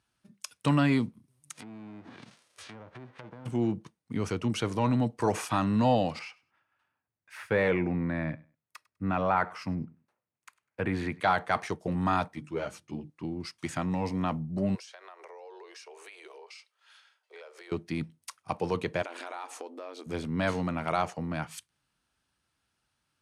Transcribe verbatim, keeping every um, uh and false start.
το να που υιοθετούν ψευδόνυμο προφανώς θέλουν να αλλάξουν ριζικά κάποιο κομμάτι του εαυτού τους, πιθανώς να μπουν σε έναν ρόλο ισοβίος. Δηλαδή ότι από εδώ και πέρα γράφοντας, δεσμεύομαι να γράφω με αυτό